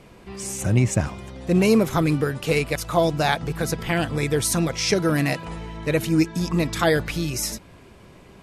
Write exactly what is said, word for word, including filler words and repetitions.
Sunny South. The name of hummingbird cake is called that because apparently there's so much sugar in it that if you eat an entire piece,